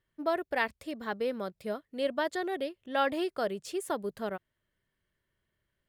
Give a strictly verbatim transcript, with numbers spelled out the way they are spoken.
ବର ପ୍ରାର୍ଥୀ ଭାବେ ମଧ୍ୟ ନିର୍ବାଚନରେ ଲଢ଼େଇ କରିଛି ସବୁଥର ।